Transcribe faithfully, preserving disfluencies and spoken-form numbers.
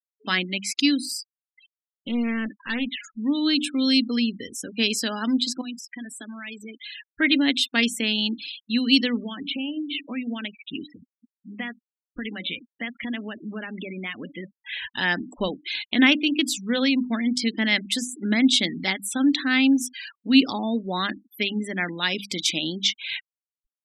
find an excuse. And I truly, truly believe this. Okay, so I'm just going to kind of summarize it pretty much by saying you either want change or you want excuses. That's pretty much it. That's kind of what, what I'm getting at with this um, quote. And I think it's really important to kind of just mention that sometimes we all want things in our life to change.